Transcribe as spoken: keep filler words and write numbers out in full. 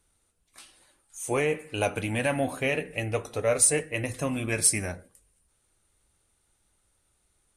Fue la primera mujer en doctorarse en esta universidad.